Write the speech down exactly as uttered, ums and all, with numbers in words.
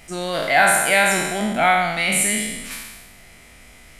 So erst eher so grundlagenmäßig.